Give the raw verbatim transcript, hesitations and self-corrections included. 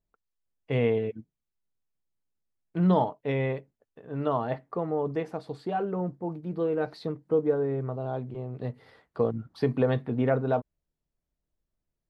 Eh, no, eh, no, es como desasociarlo un poquitito de la acción propia de matar a alguien, eh, con simplemente tirar de la